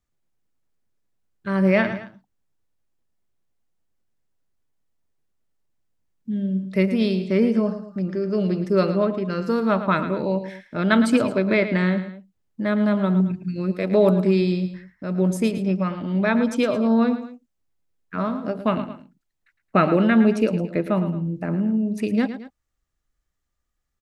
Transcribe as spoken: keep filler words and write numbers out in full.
À thế ạ. Ừ, thế thì thế thì thôi mình cứ dùng bình thường thôi thì nó rơi vào khoảng độ uh, năm triệu cái bệt này. năm năm là một mối, cái bồn thì ờ, bồn xịn thì khoảng ba mươi triệu thôi. Đó, ờ, khoảng khoảng bốn năm mươi triệu một cái phòng tắm xịn nhất.